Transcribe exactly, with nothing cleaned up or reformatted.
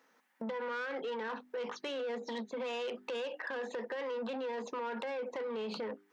demand enough experience to take her second engineer's motor examination.